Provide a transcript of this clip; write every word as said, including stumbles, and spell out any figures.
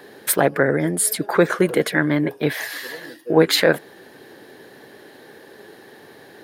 librarians to quickly determine if which of